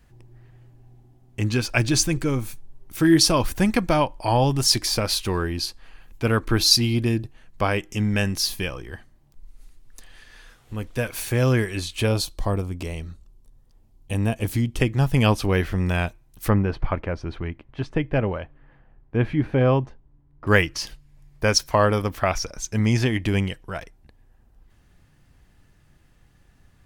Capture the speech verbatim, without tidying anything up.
And just, I just think of, for yourself, think about all the success stories that are preceded by immense failure. Like, that failure is just part of the game. And that, if you take nothing else away from that, from this podcast this week, just take that away. That if you failed, great. That's part of the process. It means that you're doing it right.